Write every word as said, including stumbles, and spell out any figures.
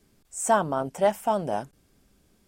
sammanträffande